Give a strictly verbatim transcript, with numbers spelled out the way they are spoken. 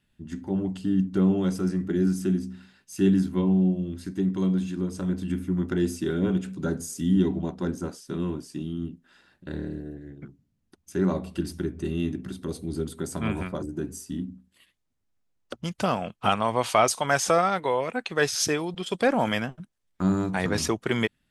de como que estão essas empresas, se eles, se eles vão, se tem planos de lançamento de filme para esse ano, tipo da D C, alguma atualização, assim, é, sei lá, o que que eles pretendem para os próximos anos com essa nova Uhum. fase da D C. Então, a nova fase começa agora, que vai ser o do Super-Homem, né? Ah, Aí tá. vai ser o primeiro.